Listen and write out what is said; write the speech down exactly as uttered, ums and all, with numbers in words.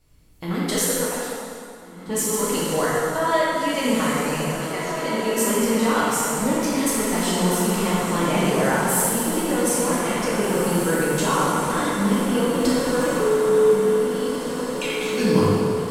Am I just the professional this was looking for? But you didn't hire me. Yes, I didn't use LinkedIn Jobs. LinkedIn has professionals you can't find anywhere else. Even those who aren't actively looking for a new job, might be open to the perfect